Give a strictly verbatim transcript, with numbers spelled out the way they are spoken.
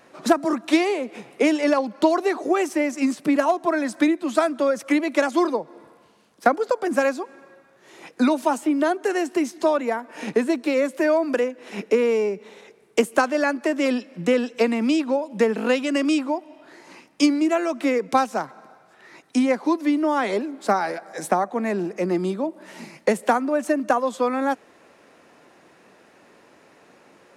O sea, ¿por qué el, el autor de Jueces, inspirado por el Espíritu Santo, escribe que era zurdo? ¿Se han puesto a pensar eso? Lo fascinante de esta historia es de que este hombre eh, está delante del, del enemigo, del rey enemigo, y mira lo que pasa. Y Ehud vino a él, o sea, estaba con el enemigo, estando él sentado solo en la